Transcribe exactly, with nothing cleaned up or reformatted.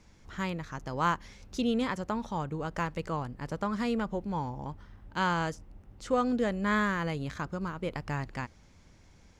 ให้นะคะแต่ว่าทีนี้เนี่ยอาจจะต้องขอดูอาการไปก่อนอาจจะต้องให้มาพบหมออ่าช่วงเดือนหน้าอะไรอย่างเงี้ยค่ะเพื่อมาอัปเดตอาการกัน